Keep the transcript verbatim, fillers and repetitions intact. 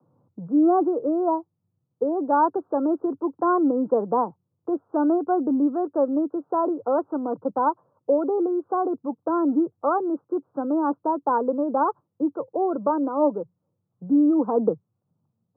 जि'यां जे एह् ऐ, एह् गाह्क समें सिर भुगतान नेईं करदा ऐ ते समें पर डिलीवर करने च साढ़ी असमर्थता ओह्दे लेई साढ़े भुगतान गी अनिश्चित समें आस्तै टालने दा इक होर ब्हान्ना होग। बी यू हैड